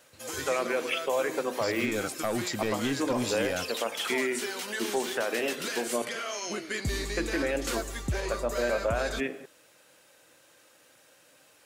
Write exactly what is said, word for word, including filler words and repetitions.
Está uma virada histórica no país. А у тебя есть друзья? A partir do povo cearense, do povo nosso crescimento da campanha da Haddad.